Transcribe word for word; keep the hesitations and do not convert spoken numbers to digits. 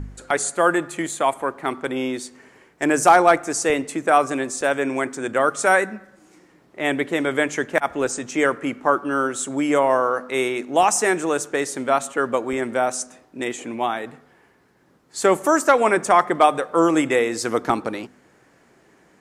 I started two software companies, and as I like to say, in two thousand seven, went to the dark side and became a venture capitalist at G R P Partners. We are a Los Angeles-based investor, but we invest nationwide. So first I want to talk about the early days of a company.